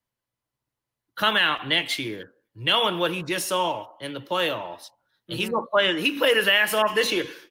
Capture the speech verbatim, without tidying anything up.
come out next year knowing what he just saw in the playoffs, and mm-hmm. he's gonna play. He played his ass off this year.